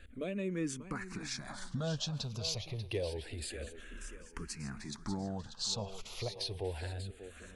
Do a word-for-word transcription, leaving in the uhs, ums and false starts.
My name is Baklashef, merchant of the Second Guild, he said, putting out his broad, soft, flexible hand.